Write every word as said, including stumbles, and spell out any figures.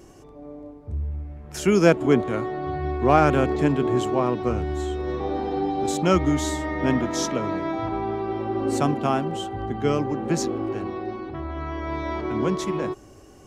Through that winter, Rayada tended his wild birds. The snow goose mended slowly. Sometimes the girl would visit them. And when she left,